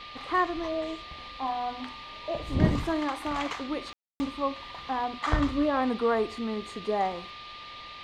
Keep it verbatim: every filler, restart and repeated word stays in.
Academy. Um, it's really sunny outside, which is wonderful, um, and we are in a great mood today.